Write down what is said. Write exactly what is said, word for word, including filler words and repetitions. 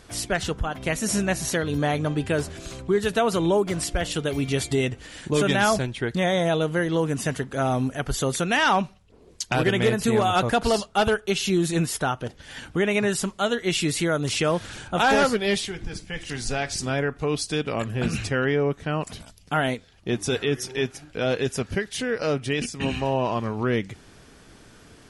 special podcast. This isn't necessarily Magnum because we were just that was a Logan special that we just did. Logan-centric. So now, yeah, yeah, a very Logan-centric um, episode. So now we're going to get into uh, a couple of other issues in Stop It. We're going to get into some other issues here on the show. Of I course, have an issue with this picture Zack Snyder posted on his Terrio account. All right. It's a it's it's uh, it's a picture of Jason Momoa on a rig.